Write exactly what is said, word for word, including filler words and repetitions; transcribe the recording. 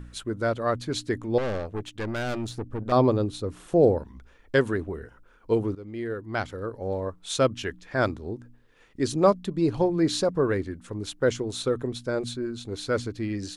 with that artistic law which demands the predominance of form everywhere over the mere matter or subject handled, is not to be wholly separated from the special circumstances, necessities,